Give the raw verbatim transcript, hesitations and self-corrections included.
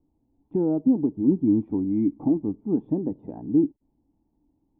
这并不仅仅属于孔子自身的权利。